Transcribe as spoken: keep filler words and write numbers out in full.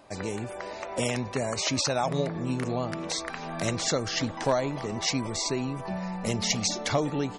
I gave, and uh, she said, I want new lungs. And so she prayed, and she received, and she's totally